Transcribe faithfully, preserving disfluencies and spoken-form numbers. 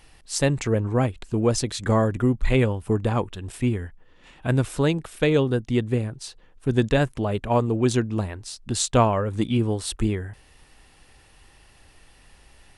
Centre and right the Wessex Guard grew pale for doubt and fear, and the flank failed at the advance, for the death-light on the wizard lance, the star of the evil spear.